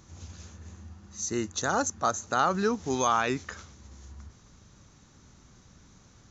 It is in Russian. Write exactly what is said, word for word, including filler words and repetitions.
сейчас поставлю лайк